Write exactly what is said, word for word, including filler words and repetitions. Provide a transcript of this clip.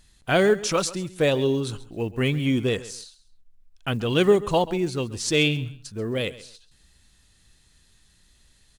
Our trusty fellows will bring you this, and deliver copies of the same to the rest.